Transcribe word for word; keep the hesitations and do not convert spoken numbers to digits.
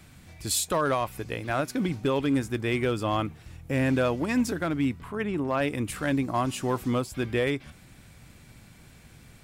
to start off the day. Now that's going to be building as the day goes on, and uh, winds are going to be pretty light and trending onshore for most of the day.